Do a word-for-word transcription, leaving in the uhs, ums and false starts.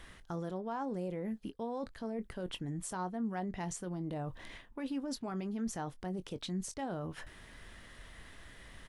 A little while later, the old colored coachman saw them run past the window, where he was warming himself by the kitchen stove.